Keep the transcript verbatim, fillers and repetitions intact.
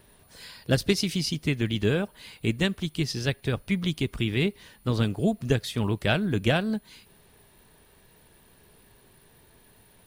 La spécificité de Leader est d'impliquer ses acteurs publics et privés dans un groupe d'action locale, le G A L,